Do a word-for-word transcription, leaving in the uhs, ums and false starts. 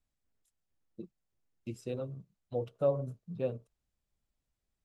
Tỷ số là một không chưa.